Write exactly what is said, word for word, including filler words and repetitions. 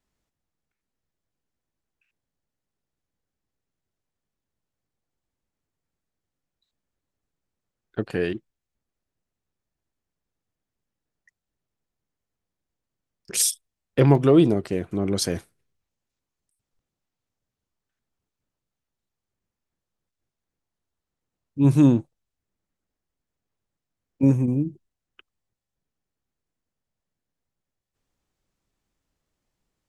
Ok. ¿Hemoglobina o qué? No lo sé. Ujú, ujú.